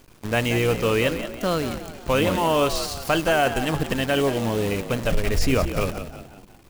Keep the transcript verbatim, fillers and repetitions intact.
Dani, Diego, ¿todo bien? Todo bien. Podríamos, falta, tendríamos que tener algo como de cuenta regresiva, pero